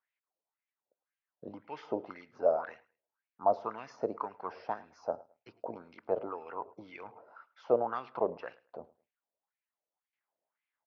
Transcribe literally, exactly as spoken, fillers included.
Li posso utilizzare, ma sono esseri con coscienza e quindi per loro io sono un altro oggetto.